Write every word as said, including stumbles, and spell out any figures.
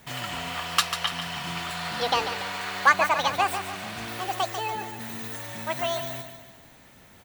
You can lock this up against this, and just take two or three